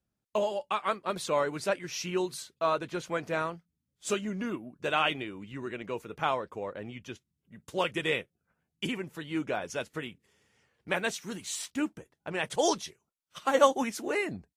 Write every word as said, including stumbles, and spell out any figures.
Oh, I, I'm I'm sorry. Was that your shields uh, that just went down? So you knew that I knew you were going to go for the power core, and you just you plugged it in. Even for you guys, that's pretty... Man, that's really stupid. I mean, I told you. I always win.